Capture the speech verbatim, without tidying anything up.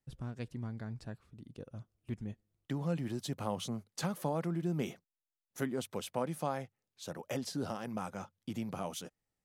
os bare rigtig mange gange tak, fordi I gad at lytte med. Du har lyttet til pausen. Tak for, at du lyttede med. Følg os på Spotify, så du altid har en makker i din pause.